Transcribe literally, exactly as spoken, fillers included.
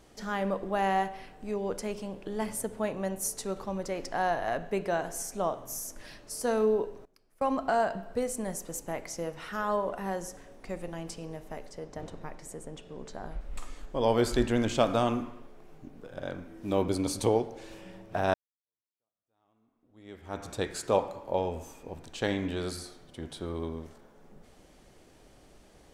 Time where you're taking less appointments to accommodate uh, bigger slots. So from a business perspective, how has COVID nineteen affected dental practices in Gibraltar? Well, obviously during the shutdown, uh, no business at all. Uh, we have had to take stock of, of the changes due to